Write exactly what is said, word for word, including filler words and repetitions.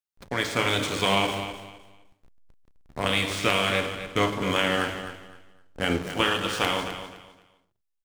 twenty-seven inches off on each side, go from there, and flare this out.